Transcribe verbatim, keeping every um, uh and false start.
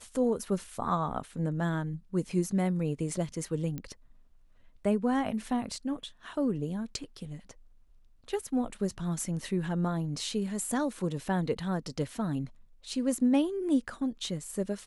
thoughts were far from the man with whose memory these letters were linked. They were, in fact, not wholly articulate. Just what was passing through her mind she herself would have found it hard to define. She was mainly conscious of a